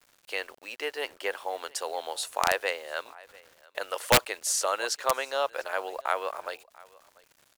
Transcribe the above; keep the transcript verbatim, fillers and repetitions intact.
And we didn't get home until almost five a.m. and the fucking sun is coming up, and I will, I will, I'm like,